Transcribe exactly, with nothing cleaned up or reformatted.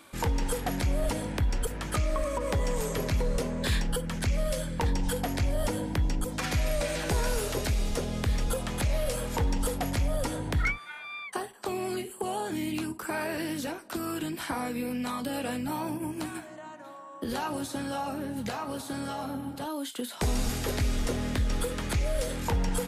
Have you now that I know that wasn't love, that wasn't love, that was just hope.